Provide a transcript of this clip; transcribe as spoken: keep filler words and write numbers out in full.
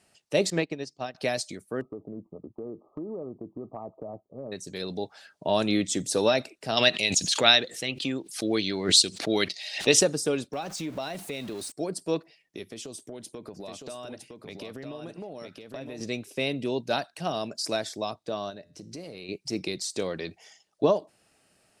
Thanks for making this podcast your first listen to every day. Free way to your podcast, and it's available on YouTube. So like, comment, and subscribe. Thank you for your support. This episode is brought to you by FanDuel Sportsbook, the official sportsbook of Locked On. Make every moment more by visiting FanDuel.com slash Locked On today to get started. Well,